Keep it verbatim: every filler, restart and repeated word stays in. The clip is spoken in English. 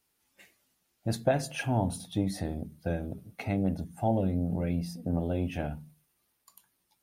His best chance to do so, though, came in the following race in Malaysia.